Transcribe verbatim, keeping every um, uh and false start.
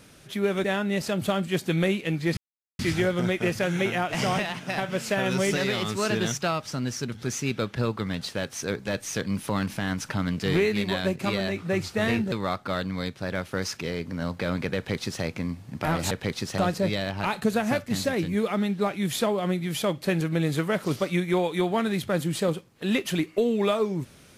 You ever down there sometimes just to meet and just... Did you ever meet this and meet outside, have a sandwich? Have a seance, it's one of the know? stops on this sort of placebo pilgrimage that's uh, that certain foreign fans come and do. Really? You know? What, they come yeah. and they, they stand? They, the Rock Garden where we played our first gig, and they'll go and get their picture taken. By their pictures taken. Yeah. Because I, I have to say, you. I mean, like you've sold. I mean, you've sold tens of millions of records, but you, you're you're one of these bands who sells literally all over